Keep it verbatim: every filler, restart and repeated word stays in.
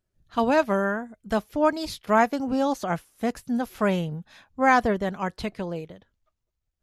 However, the Forney's driving wheels are fixed in the frame rather than articulated.